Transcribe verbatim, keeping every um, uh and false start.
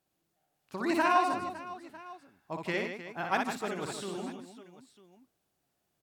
three thousand. Okay, I'm just going to assume